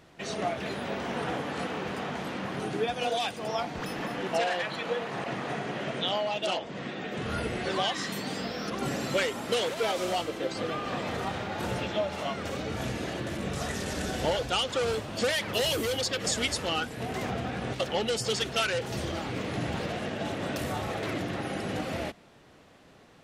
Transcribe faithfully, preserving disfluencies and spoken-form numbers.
Do we have another what? Stroller? Lieutenant Hempstead? No, I don't. We lost? Wait, no, yeah, we won the first one. Oh, down to kick. Oh, he almost got the sweet spot. Almost doesn't cut it.